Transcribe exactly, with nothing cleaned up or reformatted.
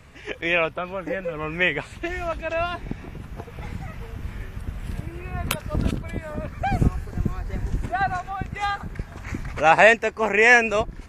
Mira, lo están cogiendo la hormiga. Sí, va a querer. La gente corriendo.